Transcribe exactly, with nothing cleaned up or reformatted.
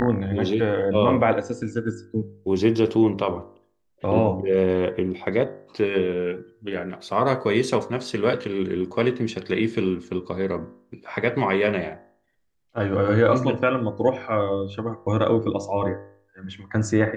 الزيتون هناك، وزيت المنبع اه الاساسي لزيت الزيتون. وزيت زيتون طبعا. ال- اه. الحاجات آه، يعني اسعارها كويسه، وفي نفس الوقت ال- الكواليتي مش هتلاقيه في ال- في القاهره، حاجات معينه يعني. ايوه ايوه، هي اصلا فعلا مطروح آه، شبه القاهره قوي في الاسعار، يعني يعني مش مكان سياحي.